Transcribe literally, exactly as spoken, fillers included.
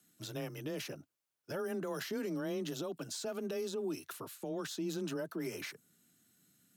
and ammunition. Their indoor shooting range is open seven days a week for Four Seasons Recreation.